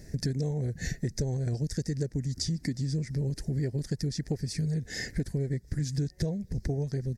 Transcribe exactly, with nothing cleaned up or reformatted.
Maintenant, euh, étant euh, retraité de la politique, disons, je me retrouvais retraité aussi professionnel, je me trouvais avec plus de temps pour pouvoir évo-